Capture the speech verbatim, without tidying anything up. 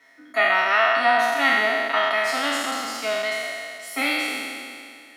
Canadá y Australia alcanzó las posiciones seis